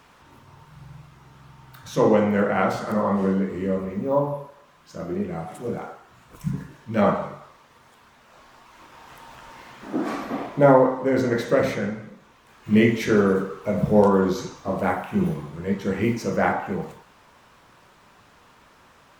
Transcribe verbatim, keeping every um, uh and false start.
So when they're asked, ano ang relihiyon ninyo? Sabi nila, wala. None. Now, there's an expression, nature abhors a vacuum, or nature hates a vacuum.